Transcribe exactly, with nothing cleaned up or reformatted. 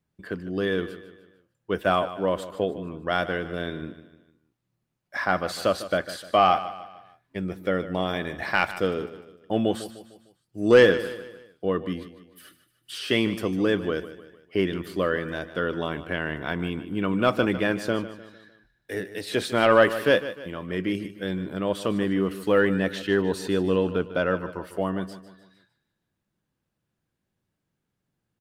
could live without Ross Colton rather than have a suspect spot in the third line and have to almost live or be shamed to live with Hayden Fleury in that third line pairing. I mean, you know, nothing against him. It's just not a right fit, you know, maybe, and, and also maybe with Fleury next year, we'll see a little bit better of a performance.